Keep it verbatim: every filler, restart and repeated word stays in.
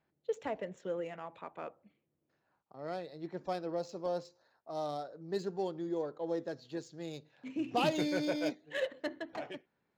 Just type in Swilly and I'll pop up. All right, and you can find the rest of us uh, miserable in New York. Oh, wait, that's just me. Bye! Bye.